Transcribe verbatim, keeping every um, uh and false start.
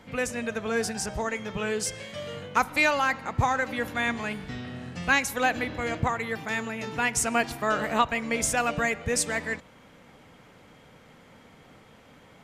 Listening to the blues and supporting the blues. I feel like a part of your family. Thanks for letting me be a part of your family, and thanks so much for helping me celebrate this record.